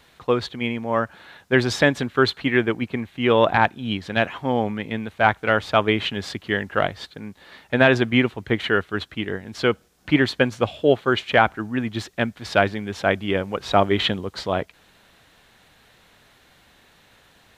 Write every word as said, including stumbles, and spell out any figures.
close to me anymore. There's a sense in First Peter that we can feel at ease and at home in the fact that our salvation is secure in Christ. And, and that is a beautiful picture of First Peter. And so Peter spends the whole first chapter really just emphasizing this idea and what salvation looks like.